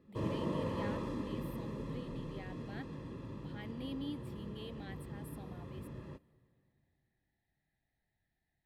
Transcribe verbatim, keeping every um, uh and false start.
धेरै निर्यात हुने समुद्री निर्यातमा भान्नेमी झिङ्गे माछा समावेश